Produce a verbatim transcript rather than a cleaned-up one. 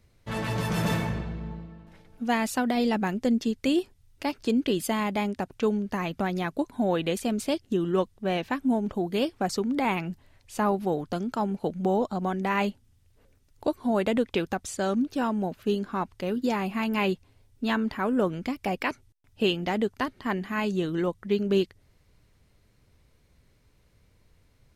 Và sau đây là bản tin chi tiết. Các chính trị gia đang tập trung tại tòa nhà Quốc hội để xem xét dự luật về phát ngôn thù ghét và súng đạn sau vụ tấn công khủng bố ở Bondi. Quốc hội đã được triệu tập sớm cho một phiên họp kéo dài hai ngày nhằm thảo luận các cải cách, hiện đã được tách thành hai dự luật riêng biệt.